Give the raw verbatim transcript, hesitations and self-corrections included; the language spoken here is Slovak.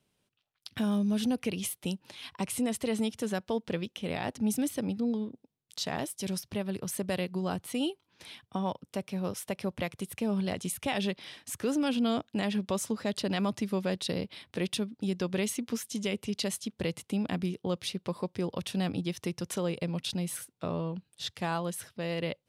možno Kristy. Ak si nás teraz niekto zapol prvýkrát, my sme sa minulú časť rozprávali o sebaregulácii, o takého, z takého praktického hľadiska a že skús možno nášho poslucháča namotivovať, že prečo je dobré si pustiť aj tie časti predtým, aby lepšie pochopil, o čo nám ide v tejto celej emočnej škále, sfére